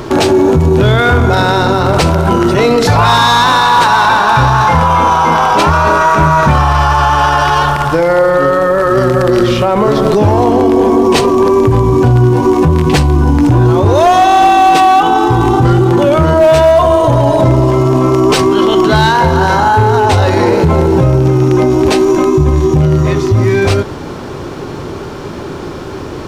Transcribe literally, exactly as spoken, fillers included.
The mountains high, the summer's gone, and oh, the roses are dying. It's you.